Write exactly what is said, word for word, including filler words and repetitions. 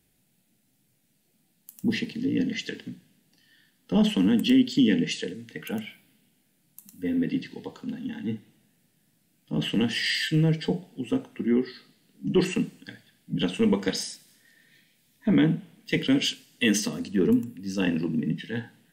Bu şekilde yerleştirdim. Daha sonra C iki'yi yerleştirelim tekrar. Beğenmediydik o bakımdan yani. Daha sonra şunlar çok uzak duruyor. Dursun. Evet. Biraz sonra bakarız. Hemen tekrar en sağa gidiyorum. Design Rule Manager'e.